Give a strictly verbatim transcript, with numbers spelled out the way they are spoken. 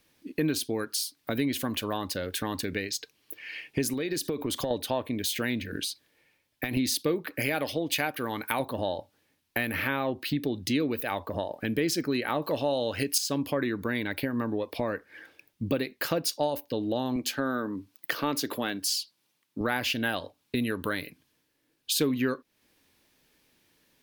into sports. I think he's from Toronto, Toronto-based. His latest book was called Talking to Strangers. And he spoke, he had a whole chapter on alcohol and how people deal with alcohol. And basically, alcohol hits some part of your brain. I can't remember what part, but it cuts off the long-term consequence rationale in your brain. So you're